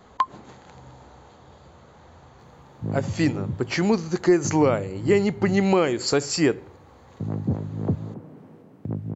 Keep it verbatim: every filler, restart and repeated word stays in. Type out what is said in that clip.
Афина, почему ты такая злая? Я не понимаю, сосед.